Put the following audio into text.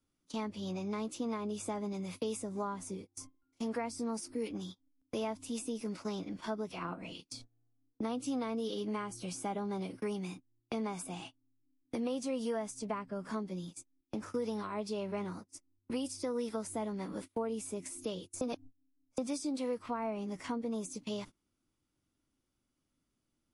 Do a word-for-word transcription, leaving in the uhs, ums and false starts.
campaign in nineteen ninety-seven in the face of lawsuits, congressional scrutiny, the F T C complaint and public outrage. nineteen ninety-eight Master Settlement Agreement, M S A. The major U S tobacco companies, including R J Reynolds, reached a legal settlement with forty-six states, in addition to requiring the companies to pay a